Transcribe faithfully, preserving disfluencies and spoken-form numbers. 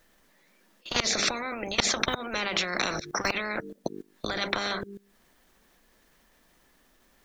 He is the former municipal manager of Greater Letaba